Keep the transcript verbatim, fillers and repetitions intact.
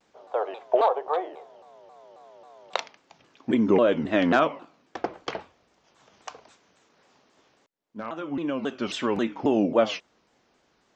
thirty-four degrees. We can go ahead and hang out. Now that we know that this really cool west